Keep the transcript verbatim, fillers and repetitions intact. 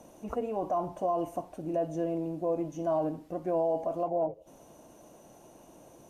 riferivo tanto al fatto di leggere in lingua originale, proprio parlavo.